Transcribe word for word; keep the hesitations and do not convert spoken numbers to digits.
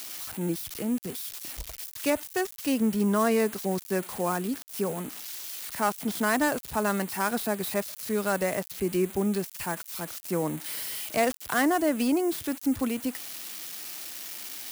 nicht in Sicht. Skepsis gegen die neue Große Koalition. Carsten Schneider ist parlamentarischer Geschäftsführer der S P D-Bundestagsfraktion. Er ist einer der wenigen Spitzenpolitiker,